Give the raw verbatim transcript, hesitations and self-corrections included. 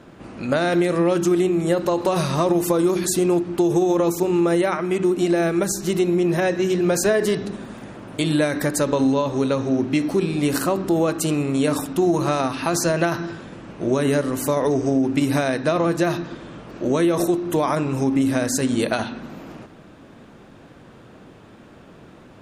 ما من رجل يتطهر فيحسن الطهور ثم يعمد إلى مسجد من هذه المساجد إلا كتب الله له بكل خطوة يخطوها حسنة ويرفعه بها درجة ويخط عنه بها سيئة.